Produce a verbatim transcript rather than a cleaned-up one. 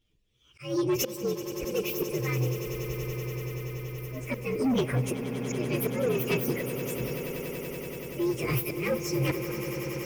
jednocześnie trunek szczytowany. Na przykład tam inne kończy, które zupełnie stacji kosmicznej. Byli to astronauci na